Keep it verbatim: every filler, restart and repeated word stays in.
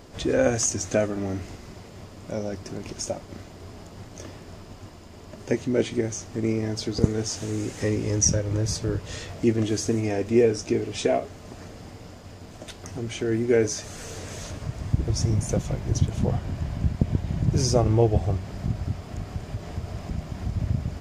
Just a stubborn one. I like to make it stop. Thank you much, you guys. Any answers on this, any, any insight on this, or even just any ideas, give it a shout. I'm sure you guys have seen stuff like this before. This is on a mobile home.